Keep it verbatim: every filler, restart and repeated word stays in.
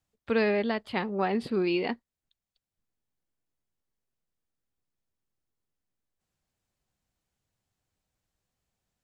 Pruebe la changua en su vida.